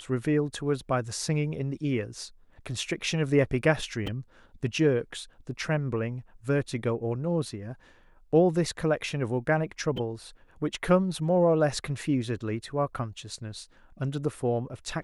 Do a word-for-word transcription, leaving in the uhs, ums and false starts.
results revealed to us by the singing in the ears, constriction of the epigastrium, the jerks, the trembling, vertigo or nausea, all this collection of organic troubles which comes more or less confusedly to our consciousness under the form of